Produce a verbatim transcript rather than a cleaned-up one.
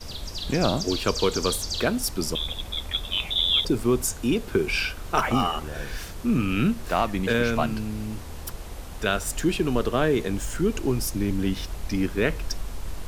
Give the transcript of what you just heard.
Ja. Oh, ich habe heute was ganz Besonderes. Heute wird's episch. Ah. Hm. Da bin ich ähm, gespannt. Das Türchen Nummer drei entführt uns nämlich direkt